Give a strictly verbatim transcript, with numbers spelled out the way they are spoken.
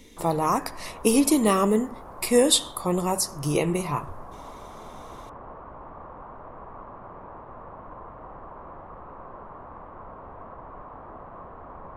Verlag erhielt den Namen Kirsch-Konrads GmbH.